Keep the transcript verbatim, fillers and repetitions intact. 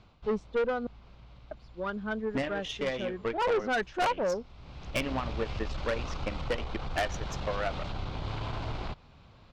They stood on the steps, one hundred abreast. Never share your What is our trouble? Anyone with this race can take your assets forever.